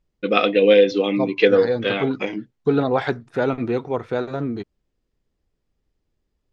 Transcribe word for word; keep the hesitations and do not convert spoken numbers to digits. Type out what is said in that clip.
بقى جواز وعمي بالظبط. دي كده حقيقة، انت وبتاع، كل فاهم. كل ما الواحد فعلا بيكبر فعلا